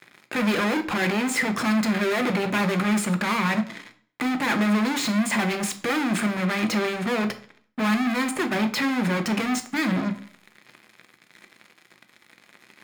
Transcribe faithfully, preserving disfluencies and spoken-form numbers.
For the old parties, who clung to heredity by the grace of God, think that revolutions having sprung from the right to revolt, one has the right to revolt against them.